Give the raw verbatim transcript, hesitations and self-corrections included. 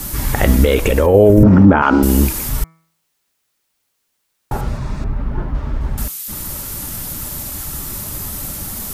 and make an old man.